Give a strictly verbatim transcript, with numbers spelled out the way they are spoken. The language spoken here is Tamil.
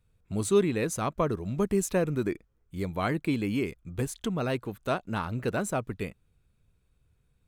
முசோரில சாப்பாடு ரொம்ப டேஸ்டா இருந்தது. என் வாழ்க்கையிலேயே பெஸ்ட் மலாய் கோஃப்தா நான் அங்க தான் சாப்பிட்டேன்.